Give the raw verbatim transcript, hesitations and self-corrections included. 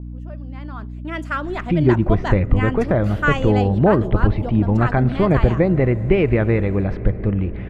Figlio di quest'epoca, e questo è un aspetto molto positivo. Una canzone per vendere deve avere quell'aspetto lì.